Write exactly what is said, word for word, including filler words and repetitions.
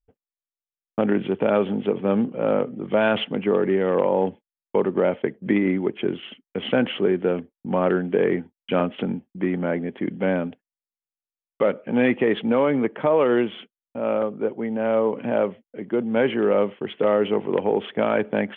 hundreds of thousands of them. Uh, the vast majority are all photographic B, which is essentially the modern-day Johnson B magnitude band. But in any case, knowing the colors uh, that we now have a good measure of for stars over the whole sky, thanks